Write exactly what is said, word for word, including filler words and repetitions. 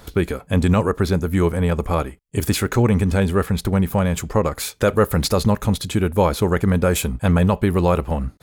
speaker and do not represent the view of any other party. If this recording contains reference to any financial products, that reference does not constitute advice or recommendation and may not be relied upon.